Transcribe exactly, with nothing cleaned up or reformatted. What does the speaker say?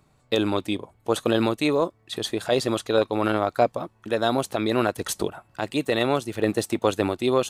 el motivo. Pues con el motivo, si os fijáis, hemos creado como una nueva capa y le damos también una textura. Aquí tenemos diferentes tipos de motivos